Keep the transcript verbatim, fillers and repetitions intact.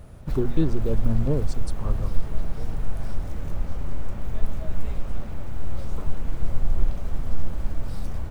There is a dead man there, said Spargo.